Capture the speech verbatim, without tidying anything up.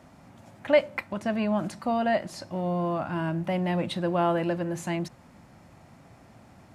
clique, whatever you want to call it, or um, they know each other well, they live in the same